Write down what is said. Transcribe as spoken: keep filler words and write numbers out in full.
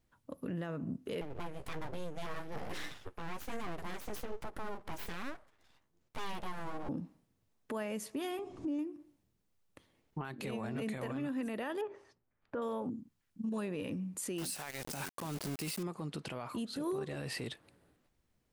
La, eh, de la vida. A veces de verdad se hace un poco pesado, pero pues bien, bien. Ah, qué En, bueno, en qué términos bueno. generales, todo muy bien, O sí. sea, que estás contentísima con tu trabajo, ¿Y se tú? podría decir.